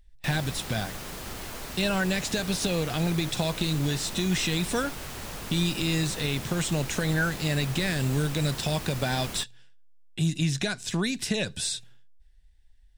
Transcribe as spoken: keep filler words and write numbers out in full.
habits back. In our next episode, I'm going to be talking with Stu Schaefer. He is a personal trainer. And again, we're going to talk about, he, he's got three tips